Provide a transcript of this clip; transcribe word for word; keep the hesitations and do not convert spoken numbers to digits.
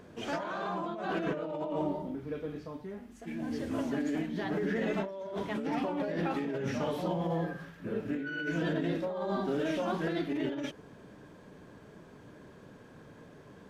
On me fait l'appel des sentiers. Une chanson, le plus je défends de chanter une